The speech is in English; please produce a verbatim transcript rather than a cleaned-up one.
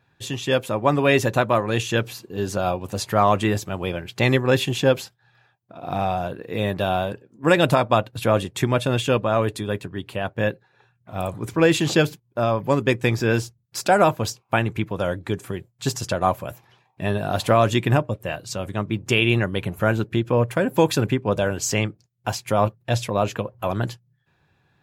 relationships. Uh, one of the ways I talk about relationships is uh, with astrology. That's my way of understanding relationships. Uh, and uh, we're not going to talk about astrology too much on the show, but I always do like to recap it. Uh, with relationships, uh, one of the big things is start off with finding people that are good for you just to start off with. And astrology can help with that. So if you're going to be dating or making friends with people, try to focus on the people that are in the same astro- astrological element.